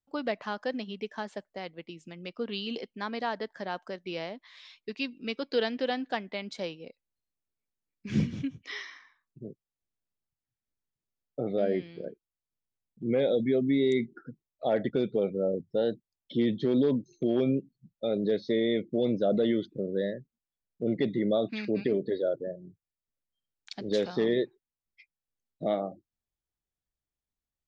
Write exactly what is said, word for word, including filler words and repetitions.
कोई बैठाकर नहीं दिखा सकता एडवर्टीजमेंट। मेरे को रील इतना मेरा आदत खराब कर दिया है, क्योंकि मेरे को तुरंत तुरंत कंटेंट चाहिए। राइट हम्म। राइट। मैं अभी अभी एक आर्टिकल पढ़ रहा था कि जो लोग फोन अ, जैसे फोन ज्यादा यूज कर रहे हैं उनके दिमाग हम्म। छोटे हम्म। होते जा रहे हैं। अच्छा। जैसे हाँ,